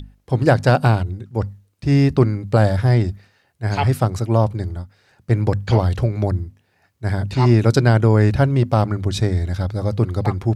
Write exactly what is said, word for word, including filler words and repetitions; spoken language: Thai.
ผมอยากจะอ่านบทที่ตุลแปลให้นะฮะให้ฟังสักรอบหนึ่งเนาะเป็นบทถวายธงมนต์นะฮะที่รจนาโดยท่านมีปาล์มเรือนโพเชนะครับแล้วก็ตุลก็เป็นผู้